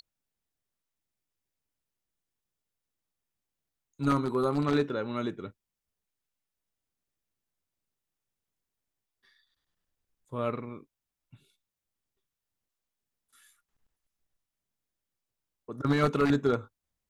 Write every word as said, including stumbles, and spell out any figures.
No, amigo, dame una letra, dame una letra. Far, dame otra letra.